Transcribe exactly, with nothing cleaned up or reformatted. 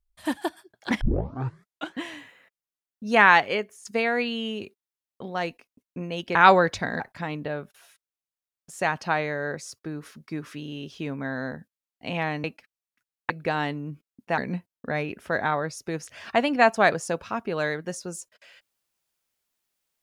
Yeah, it's very, like, Naked Our Turn kind of satire, spoof, goofy humor, and, like, a gun that, right, for our spoofs. I think that's why it was so popular. This was